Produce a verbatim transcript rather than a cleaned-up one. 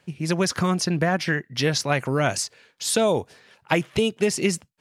He's a Wisconsin Badger, just like Russ. So I think this is